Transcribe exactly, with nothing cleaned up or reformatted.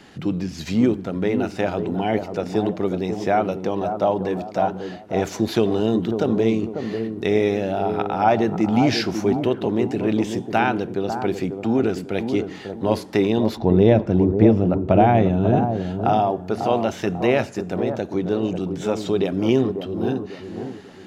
do desvio também na Serra do Mar, que está sendo providenciado até o Natal, deve estar é, funcionando também. É, a área de lixo foi totalmente relicitada pelas prefeituras para que nós tenhamos coleta, limpeza da praia, né? Ah, o pessoal da SEDEST também está cuidando do desassoreamento, né?